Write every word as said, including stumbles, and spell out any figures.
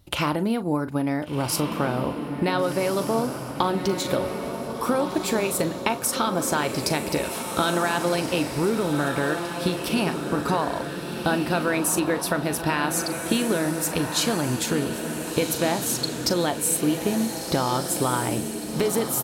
Academy Award winner Russell Crowe. Now available on digital. Crowe portrays an ex-homicide detective unraveling a brutal murder he can't recall. Uncovering secrets from his past, he learns a chilling truth. It's best to let sleeping dogs lie. Visit